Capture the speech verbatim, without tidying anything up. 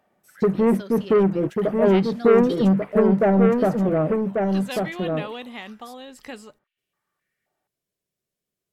associated with the national team. Does everyone know what handball is? Because